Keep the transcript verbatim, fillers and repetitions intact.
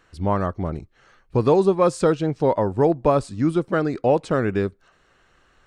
It's Monarch Money. For those of us searching for a robust, user-friendly alternative